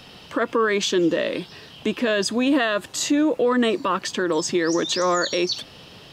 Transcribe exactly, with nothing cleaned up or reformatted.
preparation day, because we have two ornate box turtles here, which are a